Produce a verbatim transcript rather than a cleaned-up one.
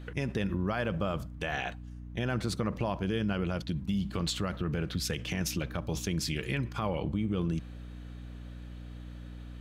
and then right above that. And I'm just going to plop it in. I will have to deconstruct, or better to say cancel a couple things here. In power, we will need